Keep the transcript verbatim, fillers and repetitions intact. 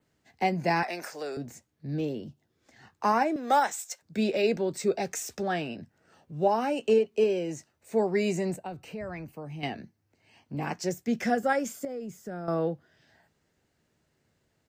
And that includes me. I must be able to explain why it is for reasons of caring for him. Not just because I say so,